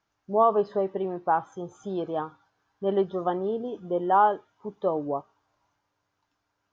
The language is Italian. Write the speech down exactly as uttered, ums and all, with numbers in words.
Muove i suoi primi passi in Siria, nelle giovanili dell'Al-Futowa.